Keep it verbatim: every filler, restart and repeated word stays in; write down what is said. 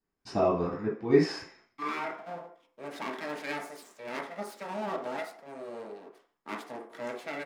Sábado. Depois. Ah, eu só que eu já assisti, eu acho que eu assisti um ou dois com Ashton Kutcher.